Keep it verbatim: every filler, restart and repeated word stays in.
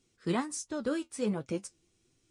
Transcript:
フランスとドイツへの鉄